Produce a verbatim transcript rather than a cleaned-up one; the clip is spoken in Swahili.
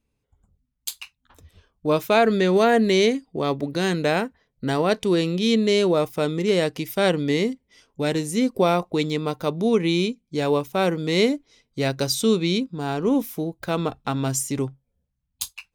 Wafalme wane wa Buganda na watu wengine wa familia ya kifalme walizikwa kwenye makaburi ya wafalme ya Kasubi maarufu kama Amasiro.